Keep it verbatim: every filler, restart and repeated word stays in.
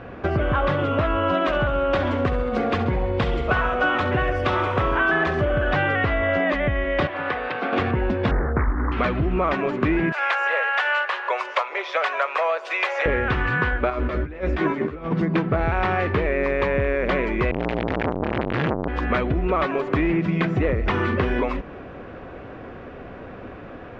My woman must be this, yeah. Confirmation I must this, yeah. Baba bless me, we block, we go by there, yeah. My woman must be this, yeah.